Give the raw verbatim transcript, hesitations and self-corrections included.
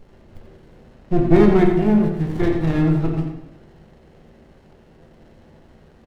To be with you, to take hands